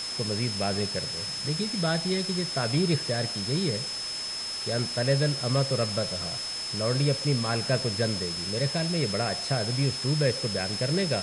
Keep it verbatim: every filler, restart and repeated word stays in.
को मज़ीद वाज़ेह कर दें। देखिए कि बात यह है कि जो ताबीर इख्तियार की गई है कि अन तलदल अमत रब्बतहा, लौंडी अपनी मालिका को जन्म देगी, मेरे ख्याल में ये बड़ा अच्छा अदबी उस्लूब है इसको बयान करने का।